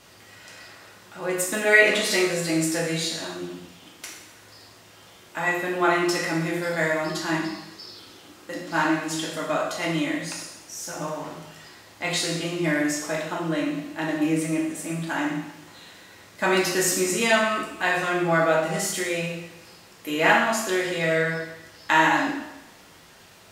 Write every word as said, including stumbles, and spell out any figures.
Oh, it's been very interesting visiting Stavish. Um, I've been wanting to come here for a very long time. Been planning this trip for about ten years. So actually being here is quite humbling and amazing at the same time. Coming to this museum, I've learned more about the history, the animals that are here, and